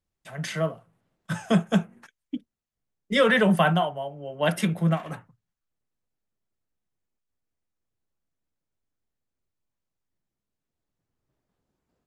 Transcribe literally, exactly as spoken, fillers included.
全吃了。你有这种烦恼吗？我我挺苦恼的。